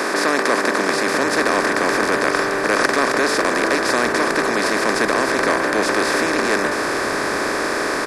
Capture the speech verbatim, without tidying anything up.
Saaiklagtekommissie van Suid-Afrika verwittig. Rig klagtes aan die Uitsaai Klagtekommissie van Suid-Afrika, posbus vier een